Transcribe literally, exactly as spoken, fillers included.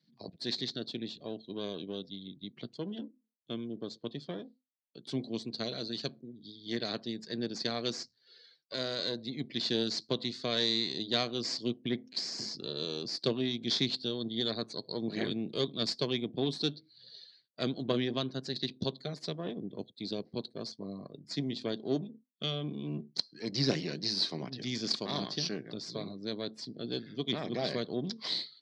Hauptsächlich natürlich auch über über die die Plattform hier, ähm, über Spotify, äh, zum großen Teil. Also, ich habe jeder hatte jetzt Ende des Jahres, äh, die übliche Spotify-Jahresrückblicks äh, Story-Geschichte und jeder hat's auch irgendwo Okay. in irgend 'ner Story gepostet. Ähm, und bei mir waren tatsächlich Podcasts dabei und auch dieser Podcast war ziemlich weit oben. Ähm Äh, dieser hier, dieses Format hier? dieses Ah, Format hier, schön, ja. das Mhm. war sehr weit z also, wirklich Ah, wirklich geil. weit oben.